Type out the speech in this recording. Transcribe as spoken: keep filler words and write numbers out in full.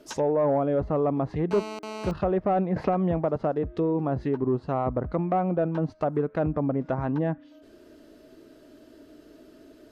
shallallahu alaihi wasallam masih hidup, kekhalifahan Islam yang pada saat itu masih berusaha berkembang dan menstabilkan pemerintahannya